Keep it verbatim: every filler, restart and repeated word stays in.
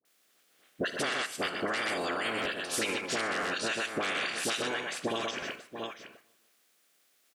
The dust and gravel around it seemed to burn as if by a sudden explosion.